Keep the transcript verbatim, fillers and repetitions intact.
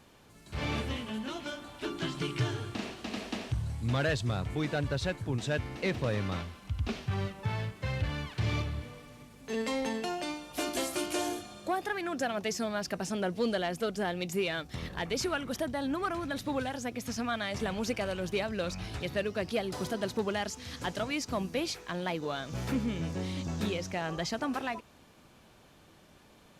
Maresme, vuitanta-set punt set F M. quatre minuts ara mateix són els que passen del punt de les dotze del migdia. Et deixo al costat del número u dels populars d'aquesta setmana, és la música de Los Diablos, i espero que aquí al costat dels populars et trobis com peix en l'aigua. I és que d'això te'n parla...